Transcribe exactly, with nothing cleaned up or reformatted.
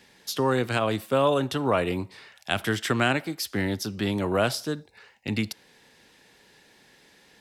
story of how he fell into writing after his traumatic experience of being arrested and detained